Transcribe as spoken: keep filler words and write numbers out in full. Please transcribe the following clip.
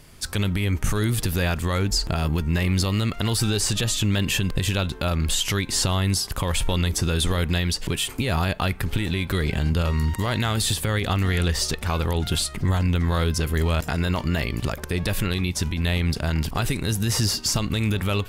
It's going to be improved if they add roads uh, with names on them. And also the suggestion mentioned they should add um, street signs corresponding to those road names, which, yeah, I, I completely agree. And um, right now it's just very unrealistic how they're all just random roads everywhere and they're not named. Like, they definitely need to be named, and I think this, this is something the developers